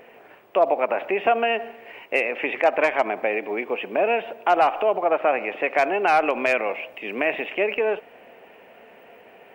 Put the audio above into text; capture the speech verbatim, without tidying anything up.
Το αποκαταστήσαμε, ε, φυσικά τρέχαμε περίπου είκοσι μέρες, αλλά αυτό αποκαταστάθηκε. Σε κανένα άλλο μέρος της Μέσης Κέρκυρας